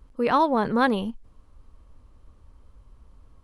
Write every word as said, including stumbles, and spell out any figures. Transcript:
We all want money.